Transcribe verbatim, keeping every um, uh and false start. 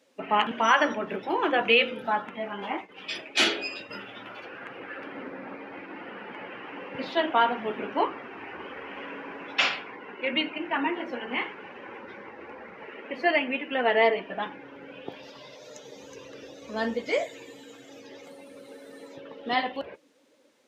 பா பாதம் போட்டிருக்கோம், அதை அப்படியே பார்த்துட்டே வாங்க. கிருஷ்ணர் பாதம் போட்டிருக்கோம், எப்படி இருக்குன்னு கமெண்ட்ல சொல்லுங்க. கிருஷ்ணர் எங்கள் வீட்டுக்குள்ளே வர்றாரு. இப்போ தான் வந்துட்டு மேலே பூ